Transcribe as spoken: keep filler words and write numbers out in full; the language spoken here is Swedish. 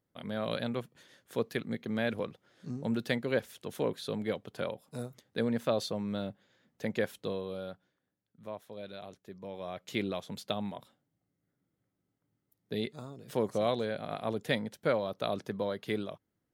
Men jag har ändå fått till mycket medhåll. Mm. Om du tänker efter folk som går på tår. Ja. Det är ungefär som eh, tänk efter eh, varför är det alltid bara killar som stammar. Det är, ja, det är folk har aldrig, aldrig tänkt på att det alltid bara är killar.